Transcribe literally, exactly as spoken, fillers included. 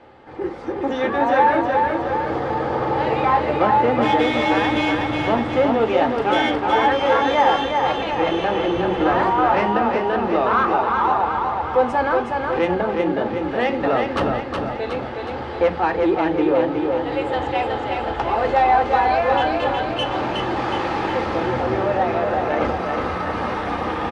change हो गया random random blog कौन सा नाम random random random F R E N D O हो जाए हो जाए